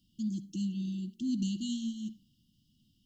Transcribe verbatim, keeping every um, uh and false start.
이것들을 또 내가